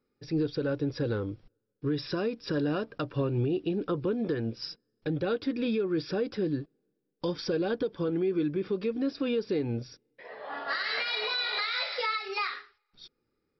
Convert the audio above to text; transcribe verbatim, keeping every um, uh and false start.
Blessings of Salat and Salam. Recite Salat upon me in abundance. Undoubtedly your recital of Salat upon me will be forgiveness for your sins.